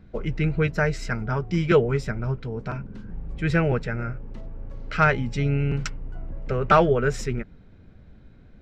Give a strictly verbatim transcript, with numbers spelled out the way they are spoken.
我一定会再想到第一个，我会想到多大。就像我讲啊，他已经得到我的心。